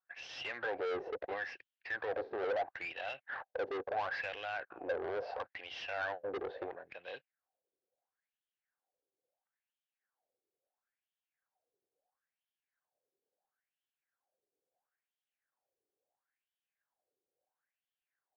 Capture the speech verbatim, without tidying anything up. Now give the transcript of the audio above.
Siempre que se puede, siempre que se una actividad, o que cómo hacerla, lo más optimizadamente posible, ¿entendés?